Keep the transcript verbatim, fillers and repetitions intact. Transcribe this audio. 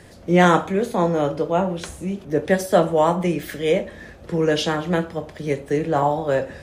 Et en plus, on a le droit aussi de percevoir des frais pour le changement de propriété lors euh,